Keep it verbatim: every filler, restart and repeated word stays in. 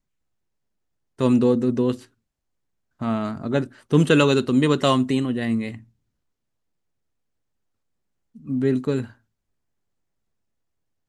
तो हम दो दो दोस्त। हाँ, अगर तुम चलोगे तो तुम भी बताओ, हम तीन हो जाएंगे। बिल्कुल।